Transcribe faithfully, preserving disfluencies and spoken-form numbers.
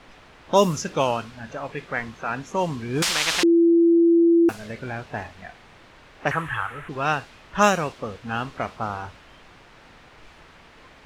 ต้มซะก่อนอาจจะเอาไปแกว่งสารส้มหรือแม้กระทั่งอะไรก็แล้วแต่เนี่ยแต่คำถามก็คือว่าถ้าเราเปิดน้ำประปา